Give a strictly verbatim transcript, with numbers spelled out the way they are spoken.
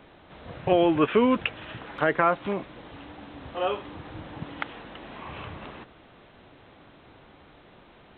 all the food. Hi, Carsten. Hello.